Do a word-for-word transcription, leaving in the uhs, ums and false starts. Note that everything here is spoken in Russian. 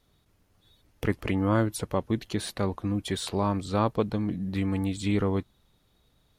Предпринимаются попытки столкнуть ислам с Западом, демонизировать